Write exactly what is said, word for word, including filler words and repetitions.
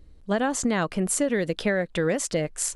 Let us now consider the characteristics